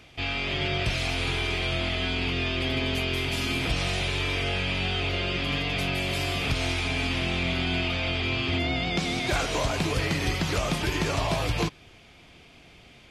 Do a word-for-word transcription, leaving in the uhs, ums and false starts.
Deadline waiting on beyond the